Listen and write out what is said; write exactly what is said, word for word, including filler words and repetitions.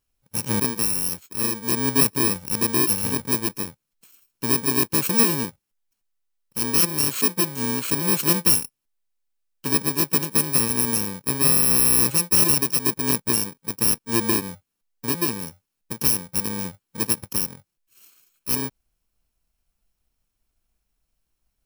Ada mudah tu, ada dua puluh meter. tiga puluh meter semua ini. Anda masa pergi semua serentak. tiga puluh meter ni pandang memang. Anda sampailah dekat dia punya plan, dekat Geben. Geben ni, pekan hari ni, dekat pekan.